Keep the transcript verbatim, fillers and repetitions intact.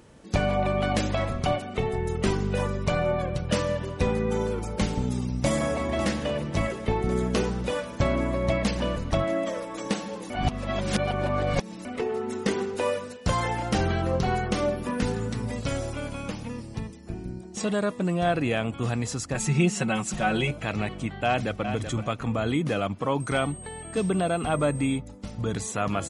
Saudara pendengar yang Tuhan Yesus kasihi, senang sekali karena kita dapat berjumpa kembali dalam program Kebenaran Abadi bersama